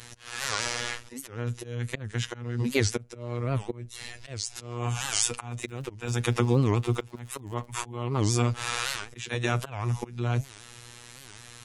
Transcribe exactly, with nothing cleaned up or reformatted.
Kedves Károly készítette arra, hogy ezt az átiratot, ezeket a gondolatokat megfogalmazza, és egyáltalán hogy lát